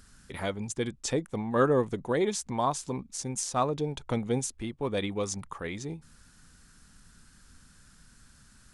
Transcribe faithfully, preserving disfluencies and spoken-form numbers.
Great heavens, did it take the murder of the greatest Muslim since Saladin to convince people that he wasn't crazy?